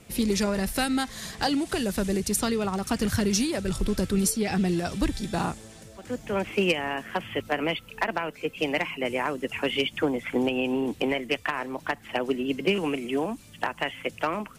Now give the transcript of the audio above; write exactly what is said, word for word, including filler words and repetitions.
في لجان رفام المكلفة بالاتصال والعلاقات الخارجية بالخطوط التونسية أمل بورقيبة. الخطوط التونسية خصت برمجة أربعة وثلاثين رحلة لعودة حجاج تونس الميامين من البقاع المقدسة واللي يبدأوا من اليوم تسعة عشر سبتمبر